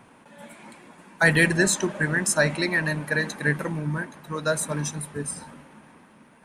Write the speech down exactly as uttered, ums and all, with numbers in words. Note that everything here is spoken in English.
I did this to prevent cycling and encourage greater movement through the solution space.